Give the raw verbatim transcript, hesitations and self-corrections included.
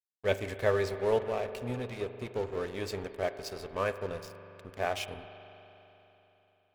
Refuge Recovery is a worldwide community of people who are using the practices of mindfulness, compassion,